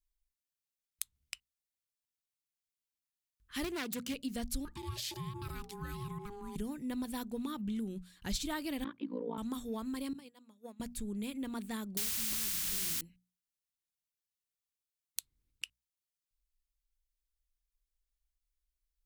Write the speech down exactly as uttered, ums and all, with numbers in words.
Harina njoke ithatu na mathango ma blue ashiragerera iguru wa mahua maria mari na mahua matune na mathango ma green.